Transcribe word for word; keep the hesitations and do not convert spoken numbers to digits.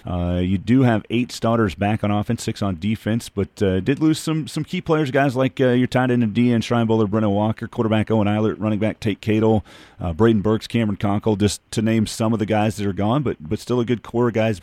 Uh, you do have eight starters back on offense, six on defense, but uh, did lose some some key players, guys like uh, your tight end and D N Shrine Bowler, Brennan Walker, quarterback Owen Eilert, running back Tate Cadle, uh, Braden Burks, Cameron Conkle, just to name some of the guys that are gone, but but still a good core of guys